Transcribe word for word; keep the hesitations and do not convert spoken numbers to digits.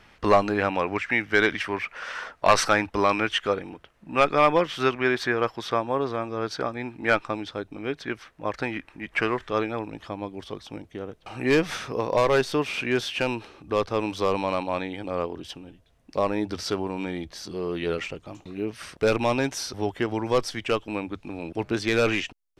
պլանների համար, ոչ մի վերել ինչ-որ ազգային պլաններ չկար իմ մոտ։ Բնականաբար ձեռքբերեցի հեռախոսահամարը, զանգարեցի, անին միանգամից հայտնվեց եւ արդեն չորրորդ տարին է, որ մենք համագործակցում ենք իրար հետ։ Եվ առ այսօր ես չեմ դադարում զարմանամ անի հնարավորություններից, Անանի դրսևորումներից երաժշտական եւ պերմանենտ ոգևորված վիճակում եմ գտնվում, որպես երաժիշտ։